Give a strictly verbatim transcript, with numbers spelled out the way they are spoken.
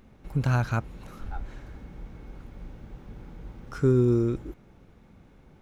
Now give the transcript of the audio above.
คุณตาครับคือ